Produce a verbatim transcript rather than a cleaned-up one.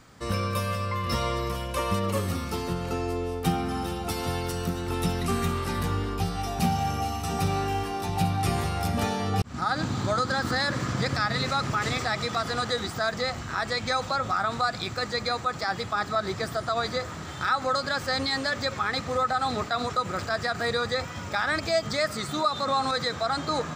હાલ વડોદરા શહેર જે કારેલીબાગ પાણીની ટાંકી પાસેનો જે વિસ્તાર છે, આ જગ્યા ઉપર વારંવાર એક જ જગ્યા ઉપર ચારથી પાંચ વાર લીકેજ થતા હોય છે। આ વડોદરા શહેરની અંદર જે પાણી પુરવઠાનો મોટા મોટો ભ્રષ્ટાચાર થઈ રહ્યો છે, કારણ કે જે શીશું વાપરવાનું હોય છે, પરંતુ